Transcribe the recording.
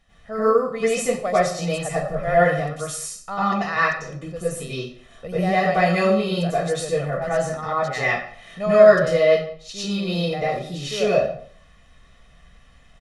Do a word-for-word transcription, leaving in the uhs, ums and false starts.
Her recent questionings had prepared him for some act of duplicity, but he had by no means understood her present object, nor did she mean that he should.